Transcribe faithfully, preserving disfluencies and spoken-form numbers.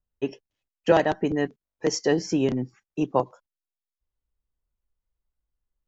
dried up in the Pleistocene epoch.